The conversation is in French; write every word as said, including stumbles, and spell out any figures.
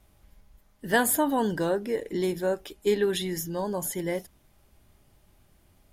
Vincent van Gogh l'évoque élogieusement dans ses lettres.